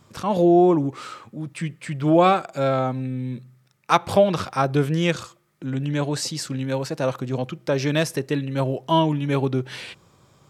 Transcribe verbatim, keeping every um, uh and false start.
être un rôle où, où tu, tu dois euh, apprendre à devenir le numéro six ou le numéro sept alors que durant toute ta jeunesse, tu étais le numéro un ou le numéro deux.